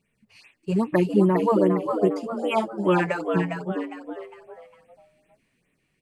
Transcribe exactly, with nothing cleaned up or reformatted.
Thì lúc đấy thì nó vừa gần gũi với thiên nhiên, vừa độc vừa độc.